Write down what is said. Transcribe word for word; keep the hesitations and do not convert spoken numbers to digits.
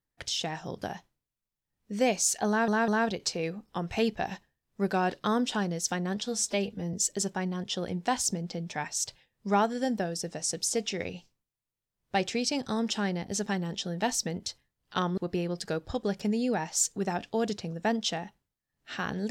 shareholder. This allowed, allowed it to, on paper, regard Arm China's financial statements as a financial investment interest rather than those of a subsidiary. By treating Arm China as a financial investment, Arm would be able to go public in the U S without auditing the venture. Han